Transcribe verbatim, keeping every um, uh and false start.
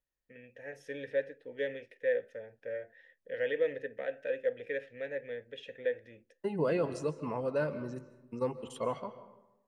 امتحان السنين اللي فاتت وجاي من الكتاب، فانت غالبا بتبقى عدت عليك قبل كده في المنهج، ما يبقاش شكلها جديد. ايوه ايوه بالظبط، ما هو ده ميزه نظامكم الصراحه.